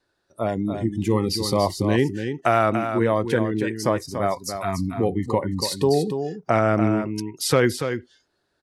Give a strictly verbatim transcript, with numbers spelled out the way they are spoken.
Um, um, who can join us this afternoon. Um, um, we are genuinely we are excited, excited about, about um, what we've got, got in store. store. Um, um, so, so